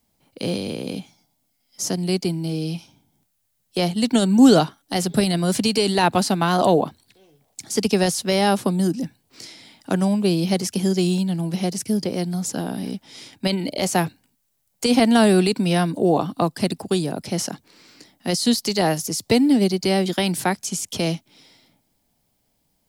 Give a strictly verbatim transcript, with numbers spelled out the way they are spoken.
øh, sådan lidt en, øh, ja, lidt noget mudder, altså på en eller anden måde, fordi det lapper så meget over. Så det kan være sværere at formidle. Og nogen vil have, det skal hedde det ene, og nogen vil have, det skal hedde det andet. Så, øh, men altså, det handler jo lidt mere om ord og kategorier og kasser. Og jeg synes, det der er det spændende ved det, det er, at vi rent faktisk kan